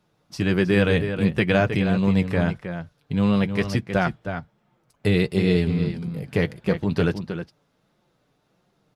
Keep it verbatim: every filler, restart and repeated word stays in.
si deve vedere, vedere integrati in un'unica in un'unica città, città e, e, e, che, che, che appunto è la,